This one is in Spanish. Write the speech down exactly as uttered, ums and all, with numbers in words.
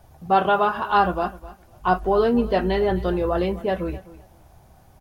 barra baja Arba, apodo en internet de Antonio Valencia Ruiz.